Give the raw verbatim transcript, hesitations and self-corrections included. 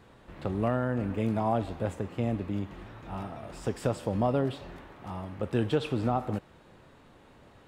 to learn and gain knowledge the best they can to be uh, successful mothers, uh, but there just was not the